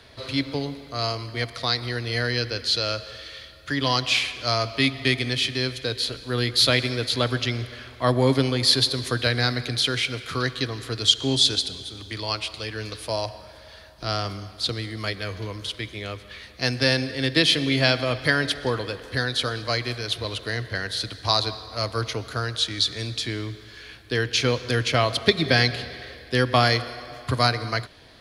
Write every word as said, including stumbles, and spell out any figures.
People, um, we have a client here in the area that's uh, pre-launch, uh, big, big initiative that's really exciting, that's leveraging our Wovenly system for dynamic insertion of curriculum for the school systems. It'll be launched later in the fall. Um, some of you might know who I'm speaking of. And then in addition, we have a parents portal that parents are invited, as well as grandparents, to deposit uh, virtual currencies into their, ch their child's piggy bank, thereby providing a micro